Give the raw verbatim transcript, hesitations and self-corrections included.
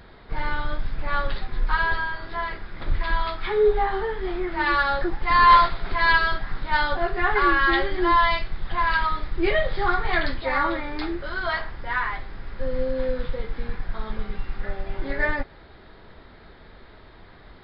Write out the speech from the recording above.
Cows, cows, I like cows. Hello there. Cows, cows, cows, cows. Oh, God, I you like cows. You didn't tell me I was drowning. Ooh, that's sad. Ooh, that dude's ominous. You're gonna.